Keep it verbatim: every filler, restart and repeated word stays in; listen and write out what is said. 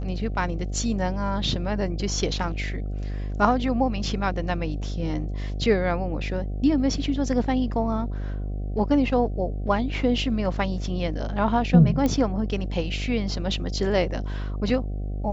你就把你的技能啊什么的你就写上去，然后就莫名其妙的那么一天，就有人问我说你有没有兴趣做这个翻译工啊？我跟你说我完全是没有翻译经验的，然后他说没关系，我们会给你培训什么什么之类的，我就